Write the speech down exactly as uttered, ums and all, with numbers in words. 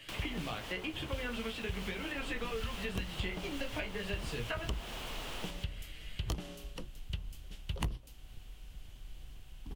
w filmach. I przypominam, że właśnie do grupy Rudiego również znajdziecie inne fajne rzeczy. Nawet